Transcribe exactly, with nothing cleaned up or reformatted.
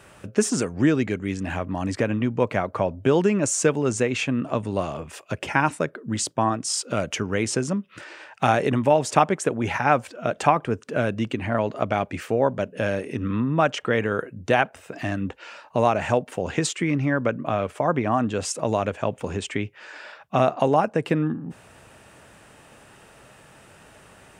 This is a really good reason to have him on. He's got a new book out called Building a Civilization of Love, A Catholic Response uh, to Racism. Uh, it involves topics that we have uh, talked with uh, Deacon Harold about before, but uh, in much greater depth, and a lot of helpful history in here, but uh, far beyond just a lot of helpful history. Uh, a lot that can